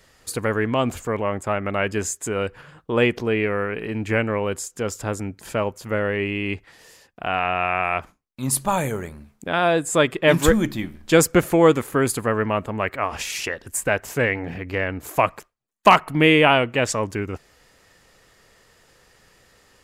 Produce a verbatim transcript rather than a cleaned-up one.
of every month for a long time, and I just uh, lately or in general it's just hasn't felt very uh inspiring. Uh, it's like every intuitive. Just before the first of every month I'm like, oh shit, it's that thing again. Fuck fuck me, I guess I'll do the